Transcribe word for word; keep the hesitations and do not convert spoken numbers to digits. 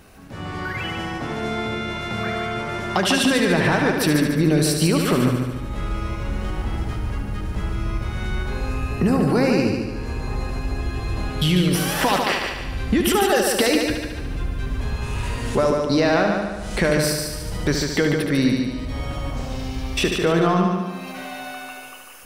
I just made it a habit to, you know, steal from him. No way. You fuck. You trying to escape? Well, yeah, cause this is going to be shit going on.